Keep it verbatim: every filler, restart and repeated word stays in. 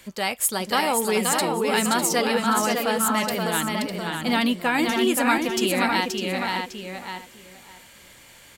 Text, like I always like do, I, always I must do. tell you I how I first met Indrani. Indrani currently is a marketeer at